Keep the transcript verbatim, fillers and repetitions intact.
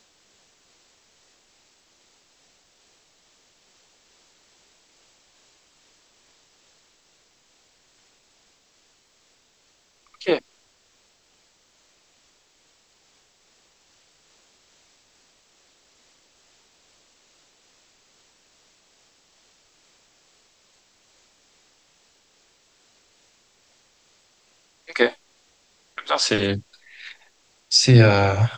OK. OK. Bien, c'est, c'est, euh,